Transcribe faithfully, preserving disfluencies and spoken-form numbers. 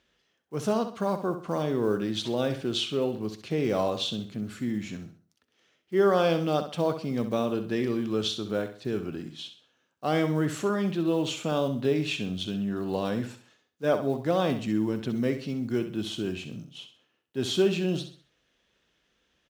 Without proper priorities, life is filled with chaos and confusion. Here I am not talking about a daily list of activities. I am referring to those foundations in your life that will guide you into making good decisions. Decisions